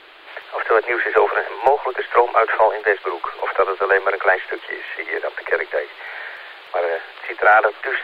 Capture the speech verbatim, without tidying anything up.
Of er wat nieuws is over een mogelijke stroomuitval in Westbroek. Of dat het alleen maar een klein stukje is hier op de Kerkdijk. Maar uh, het ziet er aardig dus